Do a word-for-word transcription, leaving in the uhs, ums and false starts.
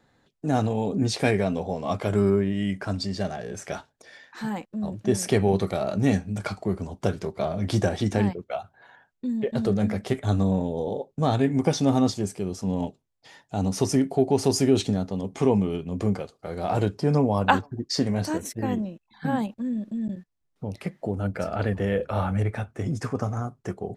あの、西海岸の方の明るい感じじゃないですか。はい。うあで、スんうん。ケボーとかね、かっこよく乗ったりとか、ギター弾いたりはい。とか。うんで、あとうんうん。なんかけ、あの、まあ、あれ昔の話ですけど、その、あの、卒業、高校卒業式の後のプロムの文化とかがあるっていうのもあれであ、知り知りましたし、確かに。うんはい。うんうん。そう結構なんかあれで、ああ、アメリカっていいとこだなってこう、